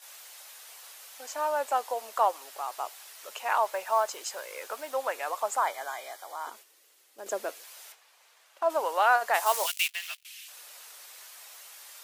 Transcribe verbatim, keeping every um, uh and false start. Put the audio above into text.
รสชาติมันจะกลมกล่อมกว่าแบบแค่เอาไปทอดเฉยๆก็ไม่รู้เหมือนกันว่าเขาใส่อะไรอะแต่ว่ามันจะแบบถ้าสมมติว่าไก่ทอดปกติเป็นแบบ